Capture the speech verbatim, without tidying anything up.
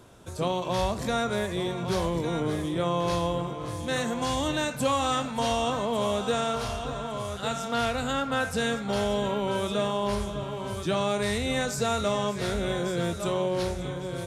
تا آخر این دنیا مهمون تو هم مادر، از مرحمت مولا جاری سلام تو.